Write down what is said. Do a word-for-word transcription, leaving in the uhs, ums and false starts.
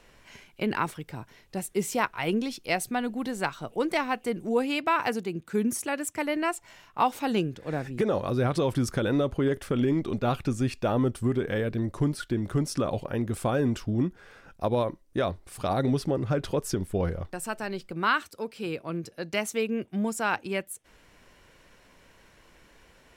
in Afrika. Das ist ja eigentlich erstmal eine gute Sache. Und er hat den Urheber, also den Künstler des Kalenders, auch verlinkt, oder wie? Genau, also er hatte auf dieses Kalenderprojekt verlinkt und dachte sich, damit würde er ja dem, Kunst, dem Künstler auch einen Gefallen tun. Aber ja, fragen muss man halt trotzdem vorher. Das hat er nicht gemacht, okay. Und deswegen muss er jetzt